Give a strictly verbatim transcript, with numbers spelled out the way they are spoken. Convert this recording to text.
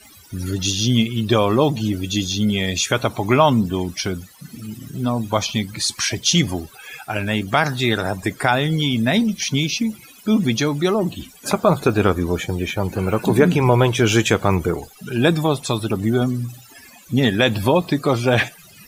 w dziedzinie ideologii, w dziedzinie światopoglądu, czy no właśnie sprzeciwu, ale najbardziej radykalnie i najliczniejszy był Wydział Biologii. Co pan wtedy robił w osiemdziesiątym roku? W jakim momencie życia pan był? Ledwo co zrobiłem, nie ledwo, tylko że